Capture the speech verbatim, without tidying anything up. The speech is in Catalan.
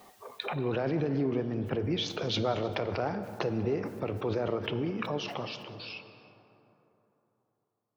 L'horari de lliurament previst es va retardar també per poder reduir els costos.